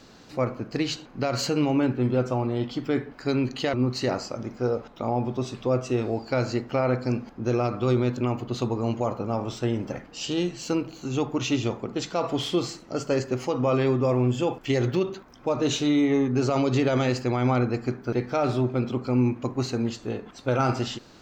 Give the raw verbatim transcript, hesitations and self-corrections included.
Foarte triști, dar sunt momente în viața unei echipe când chiar nu-ți iasă. Adică am avut o situație, o ocazie clară când de la doi metri n-am putut să o băgăm în poartă, n-am vrut să intre. Și sunt jocuri și jocuri. Deci capul sus, ăsta este fotbal, e doar un joc pierdut. Poate și dezamăgirea mea este mai mare decât de cazul, pentru că îmi făcusem niște speranțe și